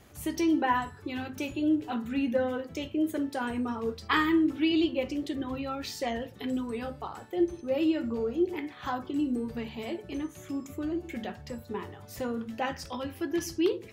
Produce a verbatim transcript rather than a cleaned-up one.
sitting back, you know, taking a breather, taking some time out, and really getting to know yourself and know your path and where you're going and how can you move ahead in a fruitful and productive manner. So that's all for this week.